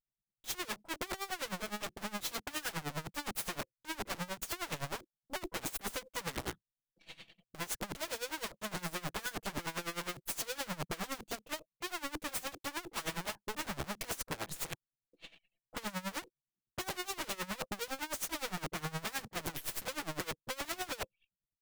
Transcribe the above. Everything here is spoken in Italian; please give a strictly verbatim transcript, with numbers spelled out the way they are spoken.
si occuperanno delle principali notizie internazionali di questa settimana. Discuteremo i risultati delle elezioni politiche tenutesi in Italia domenica scorsa. Quindi parleremo dell'insolita ondata di freddo polare